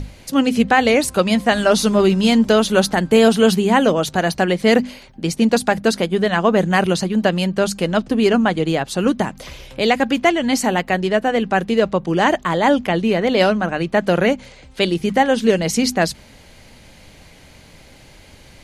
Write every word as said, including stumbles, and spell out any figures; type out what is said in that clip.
municipales comienzan los movimientos, los tanteos, los diálogos para establecer distintos pactos que ayuden a gobernar los ayuntamientos que no obtuvieron mayoría absoluta. En la capital leonesa, la candidata del Partido Popular a la alcaldía de León, Margarita Torre, felicita a los leonesistas